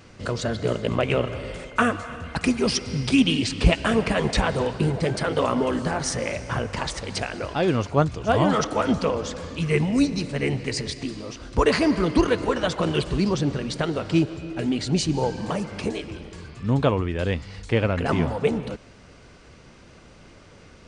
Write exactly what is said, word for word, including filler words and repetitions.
Causas de orden mayor. Ah, aquellos guiris que han cantado intentando amoldarse al castellano. Hay unos cuantos, ¿no? Hay unos cuantos, y de muy diferentes estilos. Por ejemplo, ¿tú recuerdas cuando estuvimos entrevistando aquí al mismísimo Mike Kennedy? Nunca lo olvidaré. Qué gran tío. Gran momento.